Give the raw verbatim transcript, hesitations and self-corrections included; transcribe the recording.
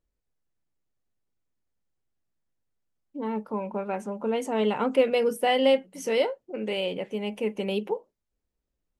Ah, con, con razón con la Isabela. Aunque me gusta el episodio donde ella tiene que tiene hipo.